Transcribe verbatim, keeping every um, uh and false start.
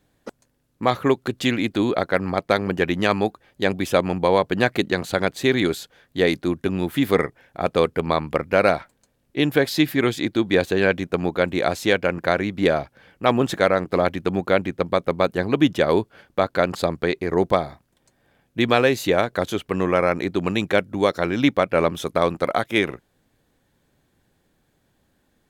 Makhluk kecil itu akan matang menjadi nyamuk yang bisa membawa penyakit yang sangat serius, yaitu dengue fever atau demam berdarah. Infeksi virus itu biasanya ditemukan di Asia dan Karibia, namun sekarang telah ditemukan di tempat-tempat yang lebih jauh, bahkan sampai Eropa. Di Malaysia, kasus penularan itu meningkat dua kali lipat dalam setahun terakhir.